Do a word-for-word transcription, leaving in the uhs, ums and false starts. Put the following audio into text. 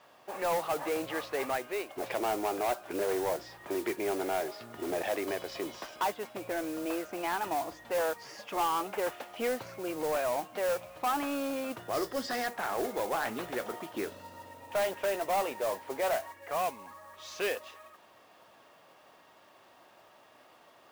Don't know how dangerous they might be. I come home one night and there he was, and he bit me on the nose. And I've had him ever since. I just think they're amazing animals. They're strong, they're fiercely loyal, they're funny. Walaupun saya tahu bahwa anjing tidak berpikir. Try and train a Bali dog, forget it. Come, sit.